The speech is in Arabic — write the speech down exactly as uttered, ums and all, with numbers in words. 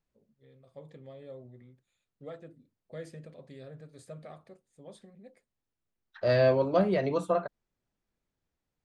نقاوة المية والوقت كويس ان انت تقضيه، هل انت بتستمتع اكتر في مصر من هناك؟ آه والله يعني بص،